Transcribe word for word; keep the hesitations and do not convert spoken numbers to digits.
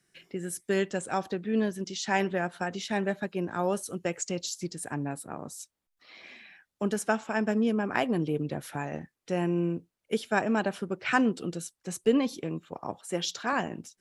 Dieses Bild, dass auf der Bühne sind die Scheinwerfer, die Scheinwerfer gehen aus und Backstage sieht es anders aus. Und das war vor allem bei mir in meinem eigenen Leben der Fall, denn ich war immer dafür bekannt und das, das bin ich irgendwo auch, sehr strahlend.